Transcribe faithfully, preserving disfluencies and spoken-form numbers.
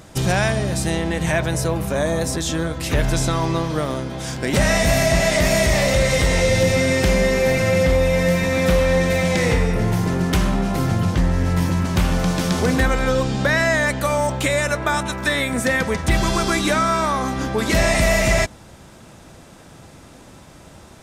Past and it happened so fast, it sure kept us on the run. Yeah. We never look back or cared about the things that we did when we were young. Well, yeah.